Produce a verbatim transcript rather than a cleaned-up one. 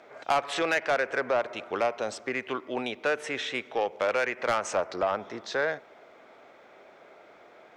Acțiune care trebuie articulată în spiritul unității și cooperării transatlantice,